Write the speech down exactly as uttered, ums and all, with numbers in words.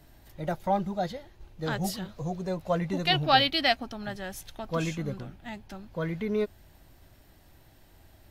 এটা front hook আছে দেখো হুক হুক দেখো কোয়ালিটি দেখো হুকের কোয়ালিটি দেখো তোমরা জাস্ট কত কোয়ালিটি দেখো একদম কোয়ালিটি নিয়ে